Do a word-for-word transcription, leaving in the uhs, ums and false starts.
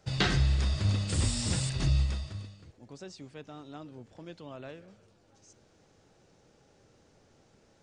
Mon conseil, si vous faites l'un de vos premiers tournois live,